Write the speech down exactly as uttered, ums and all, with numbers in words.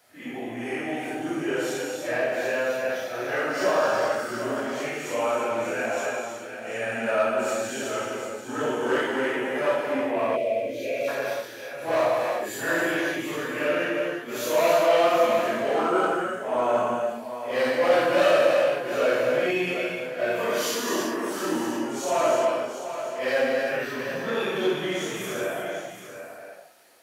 He will be able to do this at his asset. I never charge for doing the chainsaw at his asset. And uh, this is just a real great way to help people out with these assets. But it's very easy to put together. The sawzall you can order. Um, and what I've done is I've made, I put a screw through the sawzall. And there's a really good reason for that.